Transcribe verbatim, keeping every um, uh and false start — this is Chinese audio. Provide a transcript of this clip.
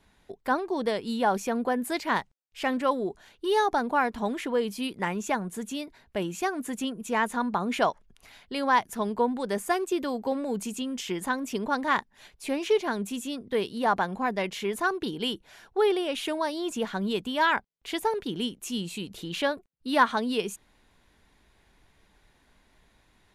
港股的医药相关资产。上周五，医药板块同时位居南向资金、北向资金加仓榜首。另外，从公布的三季度公募基金持仓情况看，全市场基金对医药板块的持仓比例位列申万一级行业第二，持仓比例继续提升。医药行业